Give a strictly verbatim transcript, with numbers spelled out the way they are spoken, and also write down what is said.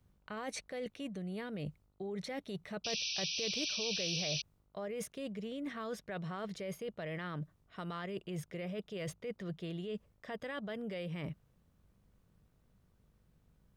आजकल की दुनिया में ऊर्जा की खपत अत्यधिक हो गई है और इसके ग्रीन हाउस प्रभाव जैसे परिणाम हमारे इस ग्रह के अस्तित्व के लिए खतरा बन गए हैं।